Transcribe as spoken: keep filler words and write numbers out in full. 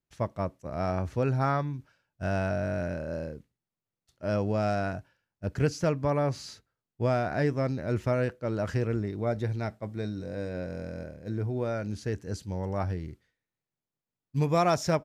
فقط آه فولهام آه آه وكريستال بالاس، وأيضا الفريق الأخير اللي واجهنا قبل اللي هو نسيت اسمه والله، مباراة سابقة